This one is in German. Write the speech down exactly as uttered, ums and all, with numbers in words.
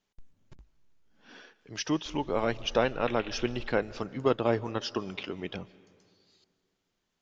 Im Sturzflug erreichen Steinadler Geschwindigkeiten von über dreihundert Stundenkilometer.